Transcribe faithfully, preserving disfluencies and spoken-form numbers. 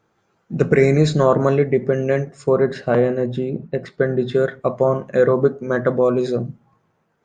The brain is normally dependent for its high energy expenditure upon aerobic metabolism.